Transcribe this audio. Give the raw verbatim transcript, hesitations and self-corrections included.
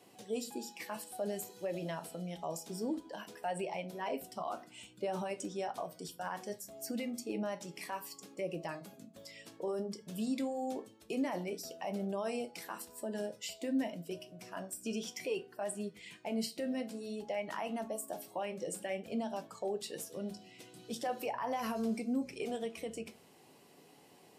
richtig kraftvolles Webinar von mir rausgesucht, quasi ein Live-Talk, der heute hier auf dich wartet zu dem Thema die Kraft der Gedanken und wie du innerlich eine neue, kraftvolle Stimme entwickeln kannst, die dich trägt. Quasi eine Stimme, die dein eigener bester Freund ist, dein innerer Coach ist. Und ich glaube, wir alle haben genug innere Kritik